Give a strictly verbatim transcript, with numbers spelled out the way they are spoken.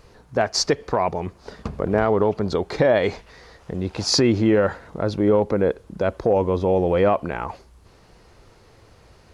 that stick problem. But now it opens okay. And you can see here, as we open it, that paw goes all the way up now.